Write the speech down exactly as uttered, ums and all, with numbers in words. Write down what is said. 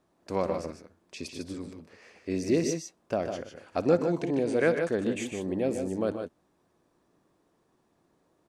два раза чистит зубы. И здесь также. Однако утренняя зарядка лично у меня занимает